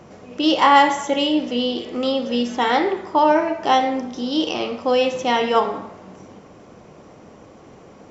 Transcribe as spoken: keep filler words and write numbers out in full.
B R Sreenivasan, Khor Ean Ghee and Koeh Sia Yong